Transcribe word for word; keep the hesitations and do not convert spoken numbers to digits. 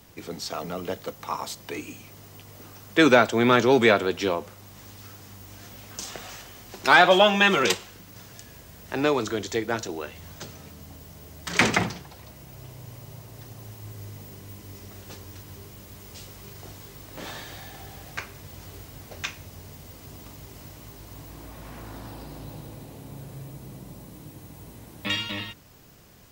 Even so, now let the past be. Do that, and we might all be out of a job. I have a long memory, and no one's going to take that away.